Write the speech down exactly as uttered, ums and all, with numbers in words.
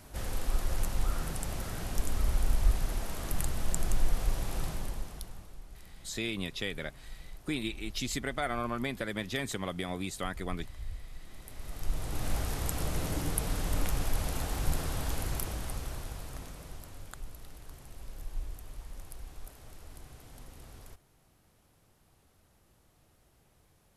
segni eccetera, quindi eh, ci si prepara normalmente alle emergenze, ma l'abbiamo visto anche quando